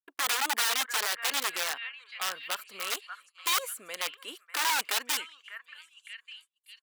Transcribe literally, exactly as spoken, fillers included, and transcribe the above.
ترنگ گاڑی چلا کر لے گیا اور وقت میں تیس منٹ کی کمی کر دی۔